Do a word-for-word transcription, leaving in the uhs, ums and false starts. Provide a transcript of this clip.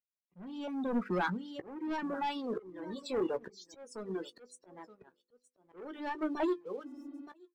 ウィエンドルフはウィルアム・マイン郡のにじゅうろく市町村の一つとなった。ロールアム・マイン